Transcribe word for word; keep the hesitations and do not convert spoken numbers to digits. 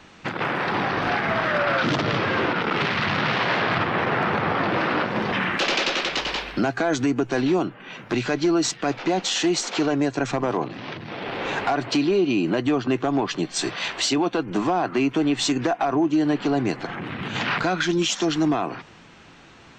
На каждый батальон приходилось по пять-шесть километров обороны. Артиллерии, надежной помощницы, всего-то два, да и то не всегда орудия на километр. Как же ничтожно мало.